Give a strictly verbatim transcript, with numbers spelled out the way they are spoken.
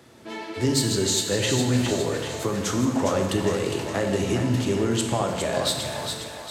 This is a special report from True Crime Today and the Hidden Killers podcast.